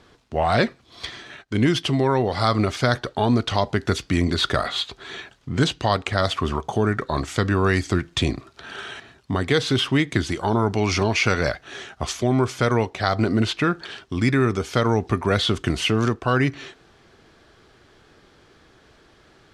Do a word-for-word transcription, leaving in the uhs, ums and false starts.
Why? The news tomorrow will have an effect on the topic that's being discussed. This podcast was recorded on February thirteenth. My guest this week is the Honorable Jean Charest, a former federal cabinet minister, leader of the Federal Progressive Conservative Party,